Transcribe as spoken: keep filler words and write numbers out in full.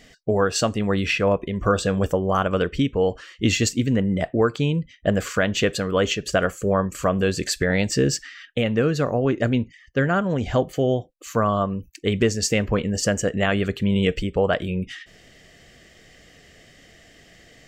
or something where you show up in person with a lot of other people, is just even the networking and the friendships and relationships that are formed from those experiences. And those are always, I mean, they're not only helpful from a business standpoint in the sense that now you have a community of people that you can